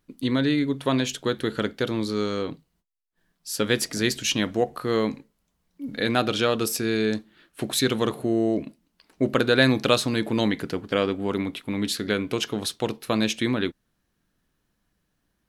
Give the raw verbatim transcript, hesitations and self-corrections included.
има ли го това нещо, което е характерно за съветски, за източния блок, една държава да се фокусира върху определен отрасъл на икономиката, ако трябва да говорим от икономическа гледна точка? В спорт това нещо има ли?